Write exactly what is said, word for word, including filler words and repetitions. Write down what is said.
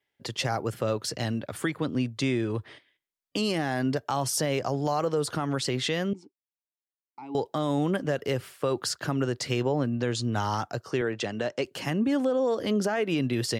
to chat with folks and frequently do. And I'll say a lot of those conversations, I will own that if folks come to the table and there's not a clear agenda, it can be a little anxiety inducing